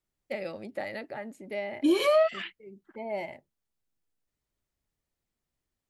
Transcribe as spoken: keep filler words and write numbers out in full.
だよみたいな感じでえー、言っていて、